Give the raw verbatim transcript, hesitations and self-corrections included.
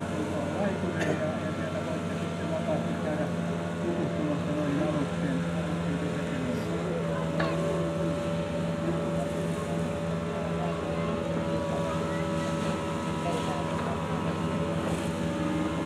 Laitureja ja sieltä voitte sitten vapaasti käydä tutustumassa noihin alukseen.